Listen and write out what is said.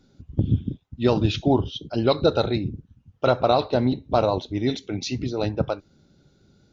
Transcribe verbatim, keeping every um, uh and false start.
I el discurs, en lloc d'aterrir, preparà el camí per als virils principis de la independència.